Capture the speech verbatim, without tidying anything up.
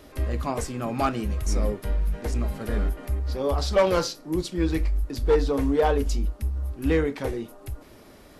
they can't see no money in it, so it's not for them. So as long as roots music is based on reality, lyrically,